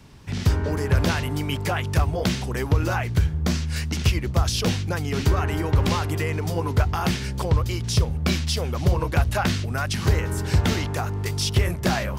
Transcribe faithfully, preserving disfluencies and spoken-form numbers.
俺らなりに磨いたもん、これはライブ生きる場所、何を言われようが紛れぬものがある。この一音一音が物語、同じフレーズ吹いたって知見だよ。